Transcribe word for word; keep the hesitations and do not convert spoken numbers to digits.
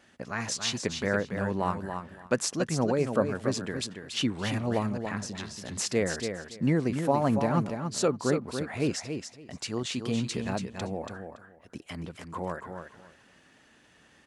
At last she could bear it no longer, but slipping away from her visitors, she ran along the passages and stairs, nearly falling down, so great was her haste, until she came to that door at the end of the corridor.